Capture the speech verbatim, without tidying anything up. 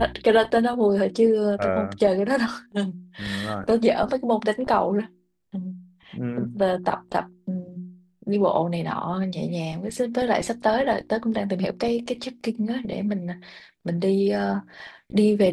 Cái đó tới đó vui thôi chứ tôi không Ờ, chơi cái đó đâu. Ừ. ừ, đúng rồi. Tôi dở mấy cái môn đánh cầu đó. Ừ. Ừ, Và tập tập ừ, đi bộ này nọ nhẹ nhàng, với với lại sắp tới là tớ cũng đang tìm hiểu cái cái trekking á, để mình mình đi ờ, đi về